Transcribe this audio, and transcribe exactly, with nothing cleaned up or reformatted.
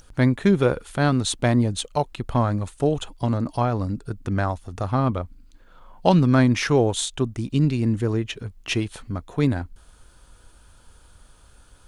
Vancouver found the Spaniards occupying a fort on an island at the mouth of the harbour. On the main shore stood the Indian village of Chief Maquinna.